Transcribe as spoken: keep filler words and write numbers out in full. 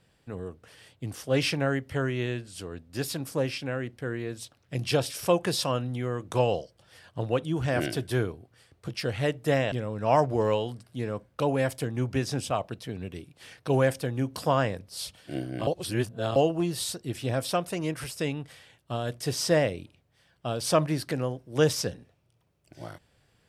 or inflationary periods or disinflationary periods, and just focus on your goal, on what you have mm. to do. Put your head down. You know, in our world, you know, go after new business opportunity. Go after new clients. Mm-hmm. Always, if you have something interesting uh, to say, uh, somebody's going to listen. Wow.